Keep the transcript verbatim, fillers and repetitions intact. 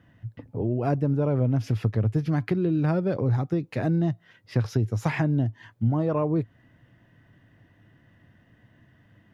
وآدم درايفر نفس الفكرة، تجمع كل هذا وتعطيك كأنه شخصيته. صح أنه ما يراويك